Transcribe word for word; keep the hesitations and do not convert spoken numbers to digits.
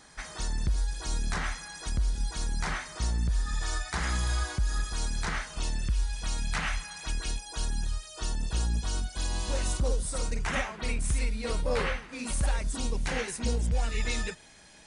West Coast, Southern Cal, big city of old. East side to the fullest, most wanted in the